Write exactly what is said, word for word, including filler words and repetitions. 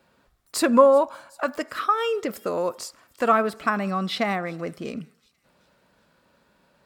to more of the kind of thoughts that I was planning on sharing with you.